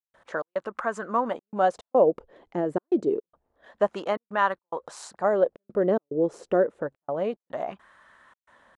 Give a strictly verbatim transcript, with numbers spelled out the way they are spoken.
Surely at the present moment you must hope, as I do, that the enigmatical Scarlet Pimpernel will start for Calais today.